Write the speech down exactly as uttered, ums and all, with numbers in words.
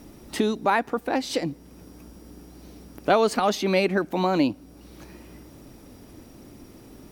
to by profession. That was how she made her money.